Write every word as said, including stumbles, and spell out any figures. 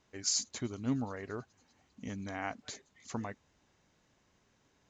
to the numerator in that for my